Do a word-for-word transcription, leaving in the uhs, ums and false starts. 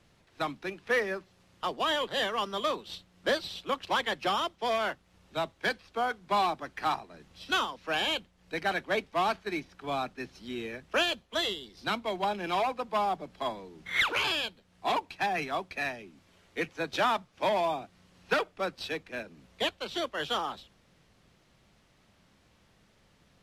Something fierce. A wild hare on the loose. This looks like a job for... the Pittsburgh Barber College. No, Fred. They got a great varsity squad this year. Fred, please. Number one in all the barber poles. Fred! Okay, okay. It's a job for Super Chicken. Get the super sauce.